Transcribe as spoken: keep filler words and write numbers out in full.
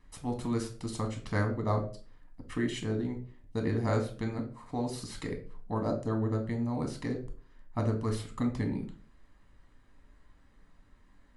impossible to listen to such a tale without appreciating that it has been a close escape, or that there would have been no escape had the blizzard continued.